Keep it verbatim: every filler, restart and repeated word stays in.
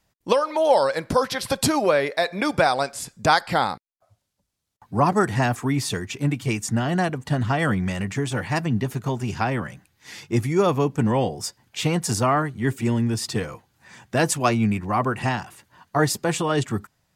Learn more and purchase the two-way at new balance dot com. Robert Half research indicates nine out of ten hiring managers are having difficulty hiring. If you have open roles, chances are you're feeling this too. That's why you need Robert Half. Our specialized recruiters